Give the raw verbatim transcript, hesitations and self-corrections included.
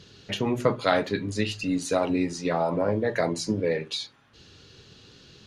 Verbreiteten sich die Salesianer in der ganzen Welt.